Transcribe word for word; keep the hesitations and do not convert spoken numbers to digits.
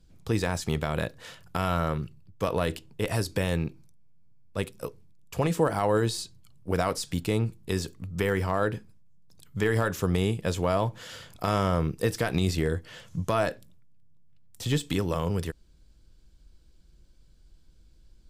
please ask me about it. Um, but like, it has been like twenty-four hours without speaking is very hard, very hard for me as well. Um, it's gotten easier, but to just be alone with your